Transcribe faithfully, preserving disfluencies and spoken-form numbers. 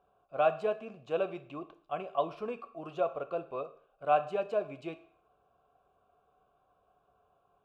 राज्यातील जलविद्युत आणि औष्णिक ऊर्जा प्रकल्प राज्याच्या विजेत